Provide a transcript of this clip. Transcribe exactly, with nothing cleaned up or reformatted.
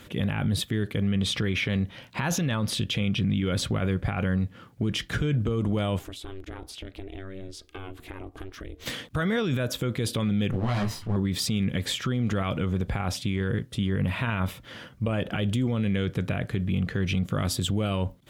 and Atmospheric Administration has announced a change in the U S weather pattern, which could bode well for some drought-stricken areas of cattle country. Primarily, that's focused on the Midwest, where we've seen extreme drought over the past year to year and a half. But I do want to note that that could be encouraging for us as well.